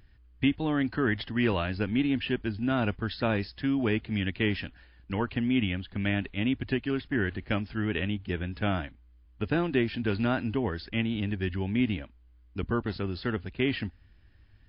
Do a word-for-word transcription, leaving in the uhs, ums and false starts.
People are encouraged to realize that mediumship is not a precise two-way communication, nor can mediums command any particular spirit to come through at any given time. The Foundation does not endorse any individual medium. The purpose of the certification